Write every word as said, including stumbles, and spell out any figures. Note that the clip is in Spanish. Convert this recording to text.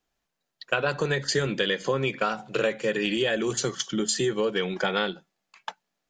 Cada conexión telefónica requeriría el uso exclusivo de un canal.